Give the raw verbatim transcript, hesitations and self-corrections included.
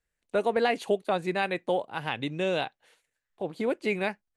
แล้วก็ไปไล่ชกจอห์นซีนาในโต๊ะอาหารดินเนอร์อ่ะผมคิดว่าจริงนะ